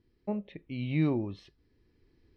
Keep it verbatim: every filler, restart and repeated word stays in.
Don't use